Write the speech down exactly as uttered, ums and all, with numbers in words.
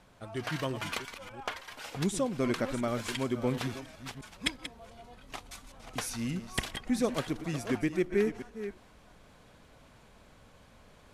depuis Bangui. Nous sommes dans le quatrième arrondissement de Bangui. Ici, plusieurs entreprises de B T P